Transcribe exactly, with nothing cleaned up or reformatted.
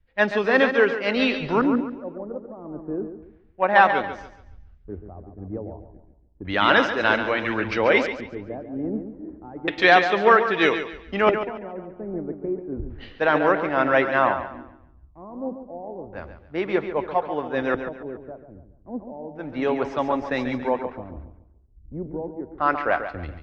And so then if there's any breach of one of the promises, what happens? There's probably going to be a lawsuit. To be honest, and I'm going to rejoice, because that means I get to have some work to do. You know, I was thinking of the cases that I'm working on right now. Almost all of them, maybe a, a couple of them, there are a couple of exceptions. Almost all of them deal with someone saying, you broke a promise. You broke your contract to me.